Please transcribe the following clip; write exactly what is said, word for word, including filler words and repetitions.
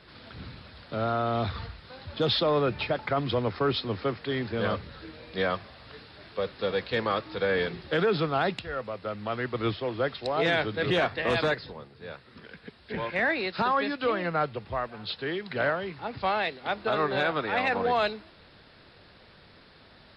Uh, just so the check comes on the first and the fifteenth, you yeah. know. Yeah. But uh, they came out today, and it isn't. I care about that money, but it's those ex-wives. Yeah, that yeah, those ex-ones. Yeah. Well, Harry, it's how are you doing in that department, Steve? Gary? I'm fine. I've done. I don't uh, have any. I had one.